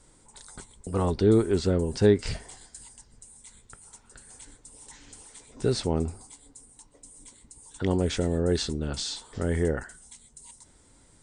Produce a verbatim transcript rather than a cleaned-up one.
what I'll do is I will take this one and I'll make sure I'm erasing this right here.